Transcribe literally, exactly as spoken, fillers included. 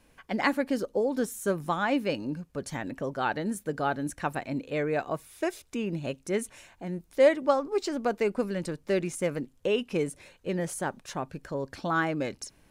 And Africa's oldest surviving botanical gardens, the gardens cover an area of fifteen hectares and thirty, well, which is about the equivalent of thirty-seven acres in a subtropical climate.